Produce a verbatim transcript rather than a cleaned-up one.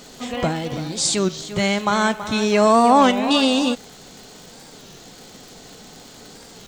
പരിശുദ്ധമാക്കിയോ നീ